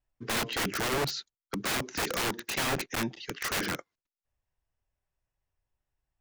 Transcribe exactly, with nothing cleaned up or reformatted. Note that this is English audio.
about your drawers, about the old king and your treasure.